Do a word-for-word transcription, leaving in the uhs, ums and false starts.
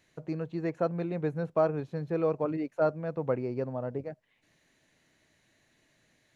तीनों चीज़ एक साथ मिल रही है, बिजनेस पार्क, रेजिडेंशियल और कॉलेज एक साथ में है, तो बढ़िया ही है तुम्हारा। ठीक है।